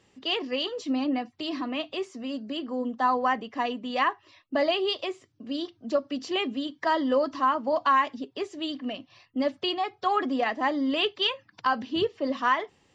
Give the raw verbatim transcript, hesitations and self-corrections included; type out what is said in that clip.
के रेंज में निफ्टी हमें इस वीक भी घूमता हुआ दिखाई दिया। भले ही इस वीक जो पिछले वीक का लो था वो आज इस वीक में निफ्टी ने तोड़ दिया था, लेकिन अभी फिलहाल